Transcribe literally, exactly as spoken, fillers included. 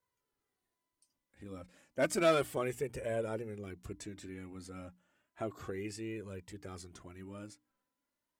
He left. That's another funny thing to add. I didn't even like put two and two together. Was uh how crazy like two thousand twenty was.